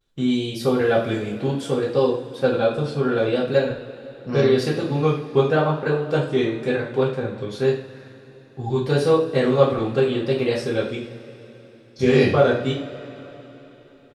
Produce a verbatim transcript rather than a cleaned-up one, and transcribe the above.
y sobre la plenitud, sobre todo. O sea, trata sobre la vida plena. Pero yo Mm, siento que uno encuentra más preguntas que, que respuestas. Entonces, justo eso era una pregunta que yo te quería hacer a ti. ¿Qué es sí. para ti